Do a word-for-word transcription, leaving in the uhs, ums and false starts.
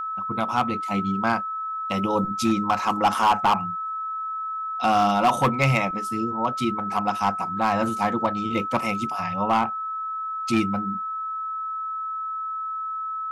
คุณภาพเหล็กไทยดีมากแต่โดนจีนมาทำราคาต่ำเอ่อแล้วคนก็แห่ไปซื้อเพราะว่าจีนมันทำราคาต่ำได้แล้วสุดท้ายทุกวันนี้เหล็กก็แพงชิบหายเพราะว่าจีนมัน